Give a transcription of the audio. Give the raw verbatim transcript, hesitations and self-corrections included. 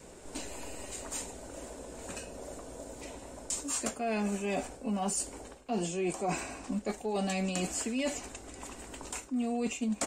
Вот такая уже у нас аджика. Вот такого она имеет цвет. Не очень